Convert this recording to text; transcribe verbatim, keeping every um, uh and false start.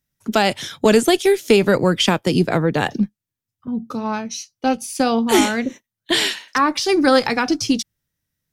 But what is like your favorite workshop that you've ever done? Oh gosh, that's so hard. Actually, really, I got to teach